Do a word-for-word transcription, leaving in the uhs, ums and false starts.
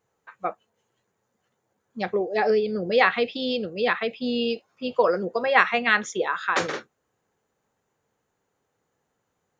แบบ อยากรู้ ย เออ หนูไม่อยากให้พี่ หนูไม่อยากให้พี่ พี่โกรธ แล้วหนูก็ไม่อยากให้งานเสียอะค่ะ หนู